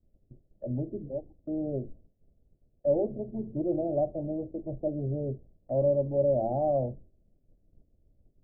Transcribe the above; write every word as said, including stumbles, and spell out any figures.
É muito bom porque é outra cultura, né? Lá também você consegue ver a aurora boreal.